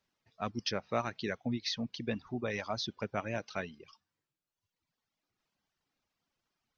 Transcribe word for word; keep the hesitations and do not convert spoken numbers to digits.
Abou Ja'far acquit la conviction qu'Ibn Hubayra se préparait à trahir.